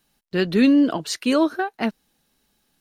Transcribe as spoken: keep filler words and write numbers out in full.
De dunen op Skylge en